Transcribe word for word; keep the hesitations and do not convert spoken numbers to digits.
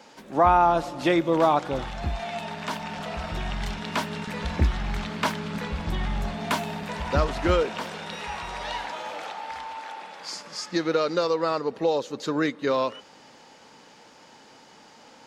Ras J. Baraka. That was good. Let's give it another round of applause for Tariq, y'all.